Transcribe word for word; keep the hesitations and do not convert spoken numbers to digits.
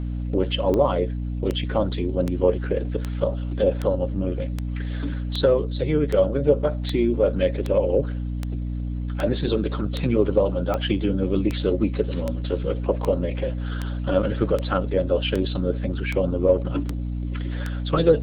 which are live, which you can't do when you've already created the, fil the film of the movie. So, so here we go. I'm going to go back to webmaker dot org, and this is under continual development, actually doing a release a week at the moment of, of Popcorn Maker. Um, and if we've got time at the end, I'll show you some of the things which are on the roadmap. So I go